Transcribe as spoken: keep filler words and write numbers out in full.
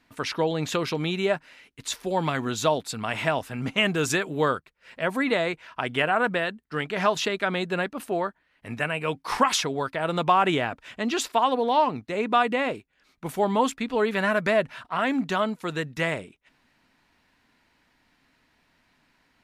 For scrolling social media, it's for my results and my health, and man, does it work. Every day, I get out of bed, drink a health shake I made the night before, and then I go crush a workout in the Body app and just follow along day by day. Before most people are even out of bed, I'm done for the day.